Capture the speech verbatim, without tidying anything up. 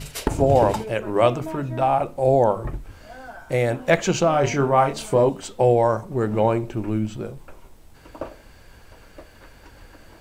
forum at rutherford dot org and exercise your rights, folks, or we're going to lose them.